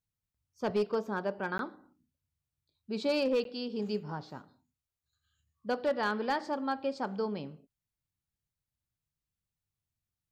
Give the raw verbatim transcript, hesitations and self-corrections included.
सभी को सादर प्रणाम। विषय है कि हिंदी भाषा। डॉक्टर रामविलास शर्मा के शब्दों में